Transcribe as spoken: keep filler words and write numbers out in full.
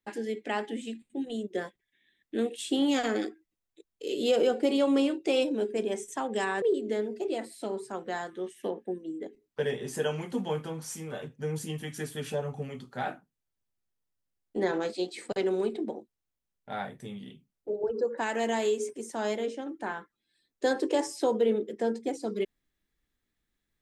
e pratos de comida. Não tinha. E eu, eu queria um meio termo, eu queria salgado, comida, eu não queria só salgado ou só comida. Peraí, esse era muito bom, então se- não significa que vocês fecharam com muito caro? Não, a gente foi no muito bom. Ah, entendi. O muito caro era esse que só era jantar. Tanto que é sobre, tanto que é sobre